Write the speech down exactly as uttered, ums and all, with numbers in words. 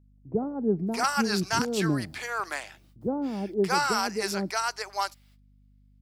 God is not, God your, is not your repairman. God is God a God, is a God that wants